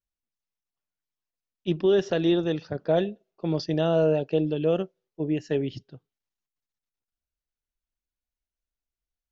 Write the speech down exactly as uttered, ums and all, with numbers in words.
y pude salir del jacal como si nada de aquel dolor hubiese visto.